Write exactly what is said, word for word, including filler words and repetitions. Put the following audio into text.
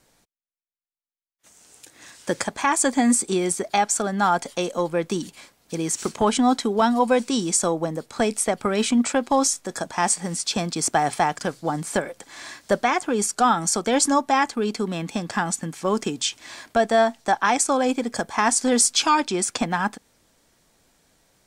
The capacitance is epsilon naught A over D. It is proportional to one over D, so when the plate separation triples, the capacitance changes by a factor of one-third. The battery is gone, so there's no battery to maintain constant voltage. But the, the isolated capacitor's charges cannot